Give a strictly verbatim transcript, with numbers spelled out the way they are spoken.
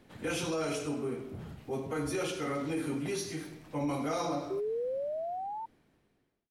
Я желаю, чтобы вот поддержка родных и близких помогала.